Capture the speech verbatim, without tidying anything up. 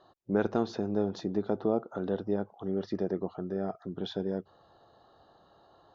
Bertan zeuden sindikatuak, alderdiak, unibertsitateko jendea, enpresariak...